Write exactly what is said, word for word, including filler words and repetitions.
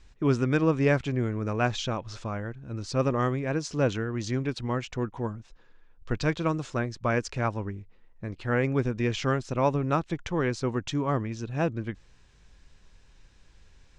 It was the middle of the afternoon when the last shot was fired, and the Southern army at its leisure resumed its march toward Corinth, protected on the flanks by its cavalry, and carrying with it the assurance that although not victorious over two armies, it had been victorious.